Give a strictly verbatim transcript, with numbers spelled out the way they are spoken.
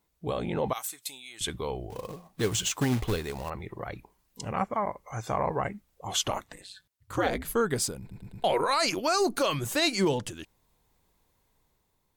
Well, you know, about fifteen years ago, uh, there was a screenplay they wanted me to write. And I thought, I thought, all right, I'll start this. Craig Ferguson. All right, welcome. Thank you all to the